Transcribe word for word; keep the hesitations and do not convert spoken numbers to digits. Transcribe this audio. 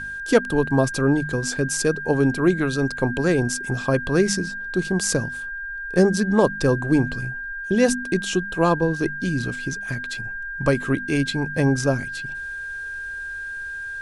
kept what Master Nichols had said of intriguers and complaints in high places to himself, and did not tell Gwynplaine, lest it should trouble the ease of his acting by creating anxiety.